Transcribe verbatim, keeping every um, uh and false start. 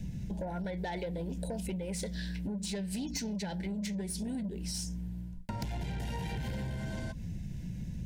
com a medalha da Inconfidência no dia vinte e um de abril de dois mil e dois.